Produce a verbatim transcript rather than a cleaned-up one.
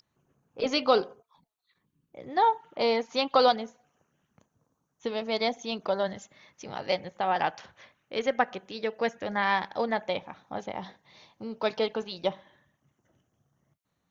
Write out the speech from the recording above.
Es igual, no, eh, cien colones. Se refiere a cien colones. Sí, más bien, está barato. Ese paquetillo cuesta una, una teja, o sea, cualquier cosilla.